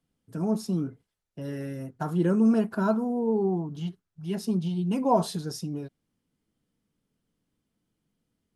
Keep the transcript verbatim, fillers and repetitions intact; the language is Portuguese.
Então, assim, é, tá virando um mercado de, de, assim, de negócios, assim mesmo.